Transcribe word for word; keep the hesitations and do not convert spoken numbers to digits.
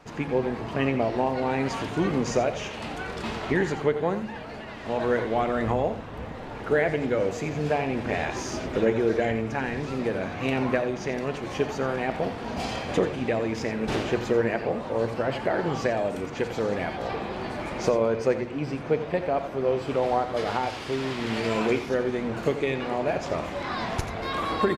People have been complaining about long lines for food and such. Here's a quick one over at Watering Hole. Grab and Go Season Dining Pass. The regular dining times, you can get a ham deli sandwich with chips or an apple, turkey deli sandwich with chips or an apple, or a fresh garden salad with chips or an apple. So it's like an easy, quick pickup for those who don't want like a hot food and, you know, wait for everything cooking and all that stuff. Pretty